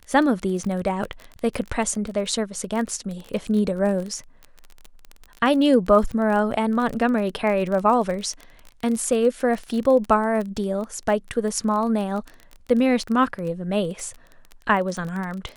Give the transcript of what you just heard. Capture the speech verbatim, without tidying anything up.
Some of these, no doubt, they could press into their service against me, if need arose. I knew both Moreau and Montgomery carried revolvers, and save for a feeble bar of deal spiked with a small nail, the merest mockery of a mace, I was unarmed.